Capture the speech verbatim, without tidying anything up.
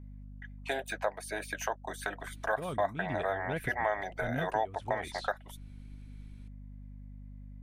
Hiljuti tabas Eestit šokk, kus selgus, et rahvusvaheline ravimifirma, mida Euroopa Komisjon kahtlust